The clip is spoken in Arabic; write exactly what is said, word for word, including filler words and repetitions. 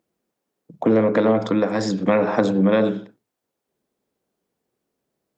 كل ما أكلمك تقول لي حاسس بملل حاسس بملل.